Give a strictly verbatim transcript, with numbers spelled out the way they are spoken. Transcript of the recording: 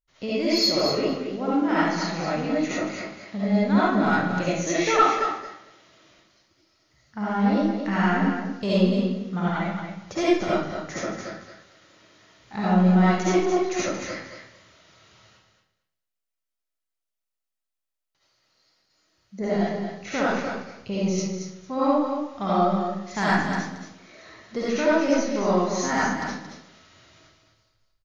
In this story, one man is driving a truck and another man gets a shock. I am in my tipper truck. I'm in my tipper truck. The truck is full of sand. The truck is full of sand.